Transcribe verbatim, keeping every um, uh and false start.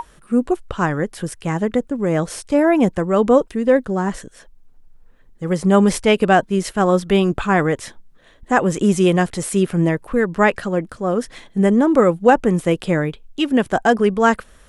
A group of pirates was gathered at the rail, staring at the rowboat through their glasses. There was no mistake about these fellows being pirates. That was easy enough to see from their queer bright-colored clothes and the number of weapons they carried, even if the ugly black